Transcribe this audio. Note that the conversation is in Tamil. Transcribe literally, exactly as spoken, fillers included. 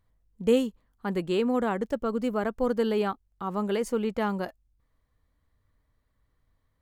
டேய், அந்த கேமோட அடுத்த பகுதி வரப்போறதில்லையாம், அவங்களே சொல்லிட்டாங்க.